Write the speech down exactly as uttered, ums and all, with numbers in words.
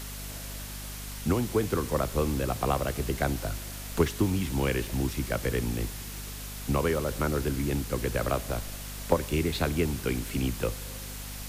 No encuentro el corazón de la palabra que te canta, pues tú mismo eres música perenne. No veo las manos del viento que te abraza, porque eres aliento infinito.